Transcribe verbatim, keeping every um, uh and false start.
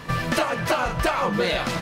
Da, da, da, mehr.